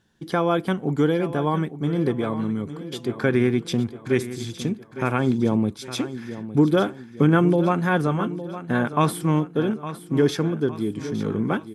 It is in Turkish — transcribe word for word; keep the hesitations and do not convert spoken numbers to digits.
Zeka varken o göreve devam etmenin de bir anlamı yok. İşte kariyer için, prestij için, herhangi bir amaç için. Burada önemli olan her zaman e, astronotların yaşamıdır diye düşünüyorum ben.